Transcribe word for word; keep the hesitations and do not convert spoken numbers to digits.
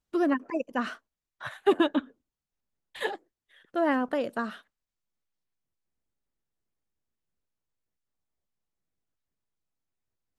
ตัวเป็นนักเตะจ้ะตัวเป็นนักเตะจ้ะ